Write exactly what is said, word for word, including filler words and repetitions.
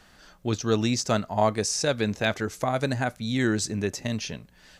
was released on August seventh after five and a half years in detention.